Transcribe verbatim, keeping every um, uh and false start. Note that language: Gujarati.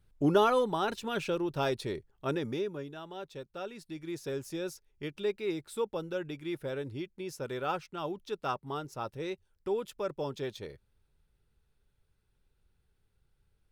ઉનાળો માર્ચમાં શરૂ થાય છે અને મે મહિનામાં છેત્તાલીસ ડિગ્રી સેલ્સિયસ એટલે કે એકસો પંદર ડિગ્રી ફેરનહીટની સરેરાશના ઉચ્ચ તાપમાન સાથે ટોચ પર પહોંચે છે.